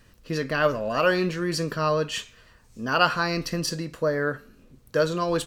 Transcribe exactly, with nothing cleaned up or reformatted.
He's a guy with a lot of injuries in college, not a high-intensity player, doesn't always